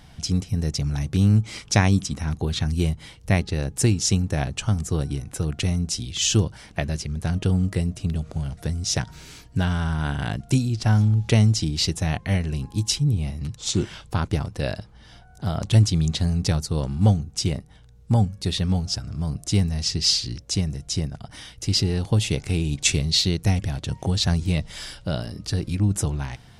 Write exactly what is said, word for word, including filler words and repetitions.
今天的节目来宾，嘉义吉他郭尚彦，带着最新的创作演奏专辑《硕》来到节目当中，跟听众朋友分享。那第一张专辑是在二零一七年是发表的，呃，专辑名称叫做《梦见》。梦就是梦想的梦，见呢是实践的见啊。其实或许也可以诠释代表着郭尚彦，呃，这一路走来